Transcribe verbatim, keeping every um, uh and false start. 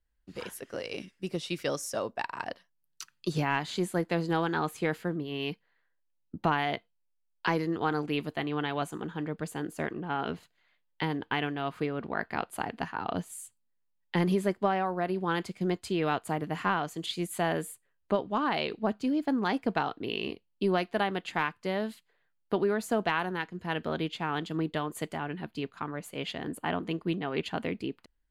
basically, because she feels so bad. Yeah, she's like, there's no one else here for me, but I didn't want to leave with anyone I wasn't one hundred percent certain of, and I don't know if we would work outside the house. And he's like, well, I already wanted to commit to you outside of the house. And she says, but why? What do you even like about me? You like that I'm attractive, but we were so bad in that compatibility challenge and we don't sit down and have deep conversations. I don't think we know each other deep.